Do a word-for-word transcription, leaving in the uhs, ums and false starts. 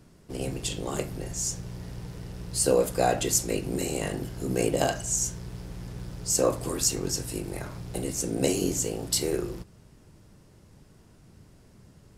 The image and likeness. So if God just made man, who made us? So of course there was a female. And it's amazing too